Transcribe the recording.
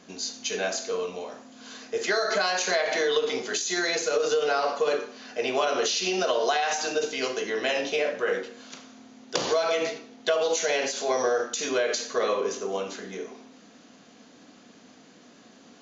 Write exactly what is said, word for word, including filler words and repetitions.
Genesco, and more. If you're a contractor looking for serious ozone output and you want a machine that'll last in the field that your men can't break, the rugged double transformer two X Pro is the one for you.